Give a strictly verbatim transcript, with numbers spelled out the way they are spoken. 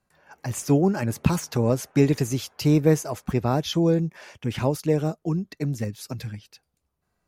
Als Sohn eines Pastors bildete sich Teves auf Privatschulen, durch Hauslehrer und im Selbstunterricht.